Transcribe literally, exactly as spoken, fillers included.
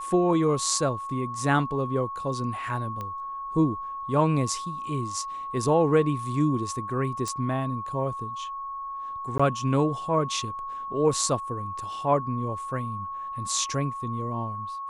for yourself the example of your cousin Hannibal, who, young as he is, is already viewed as the greatest man in Carthage. Grudge no hardship or suffering to harden your frame and strengthen your arms.